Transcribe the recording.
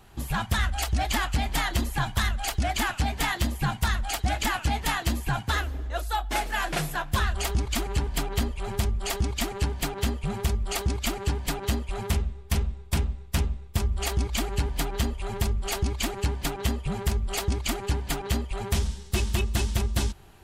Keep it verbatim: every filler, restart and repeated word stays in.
sapato, pedra, pedra no sapato, pedra, pedra no sapato, pedra, pedra no sapato, eu sou pedra no sapato.